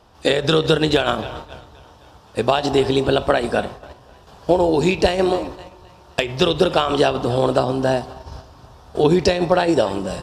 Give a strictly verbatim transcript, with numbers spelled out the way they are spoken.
इधर उधर नहीं जाना, बाद देख ली पहला पढ़ाई कर। हुण उही टाइम इधर उधर कामयाब होने का हुंदा है, उही टाइम पढ़ाई का हुंदा है।